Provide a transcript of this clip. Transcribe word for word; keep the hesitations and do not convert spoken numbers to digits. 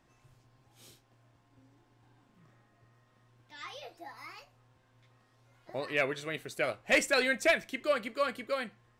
Are you done? Oh, yeah, we're just waiting for Stella. Hey, Stella, you're in tenth. Keep going, keep going, keep going.